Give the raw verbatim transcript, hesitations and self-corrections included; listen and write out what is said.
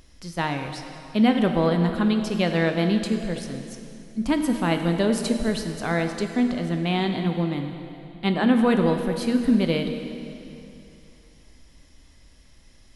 Desires, inevitable in the coming together of any two persons, intensified when those two persons are as different as a man and a woman, and unavoidable for two committed